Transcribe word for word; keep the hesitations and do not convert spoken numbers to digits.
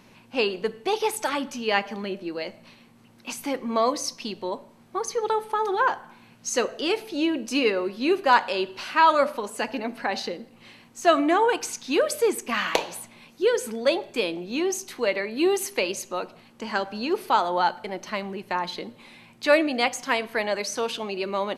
Hey, the biggest idea I can leave you with is that most people, most people don't follow up. So if you do, you've got a powerful second impression. So no excuses, guys. Use LinkedIn, use Twitter, use Facebook to help you follow up in a timely fashion. Join me next time for another social media moment.